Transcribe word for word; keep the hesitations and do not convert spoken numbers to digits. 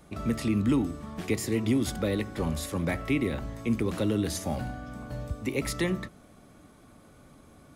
Methylene blue gets reduced by electrons from bacteria into a colorless form. The extent